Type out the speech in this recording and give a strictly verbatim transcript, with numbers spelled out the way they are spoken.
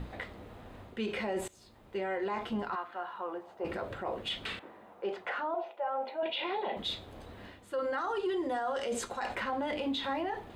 because they are lacking of a holistic approach. It comes down to a challenge. So now you know it's quite common in China.